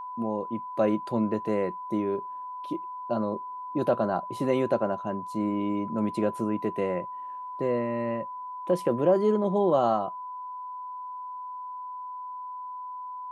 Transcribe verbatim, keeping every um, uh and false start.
もいっぱい飛んでてっていう、きあの豊かな自然豊かな感じの道が続いてて、で確かブラジルの方は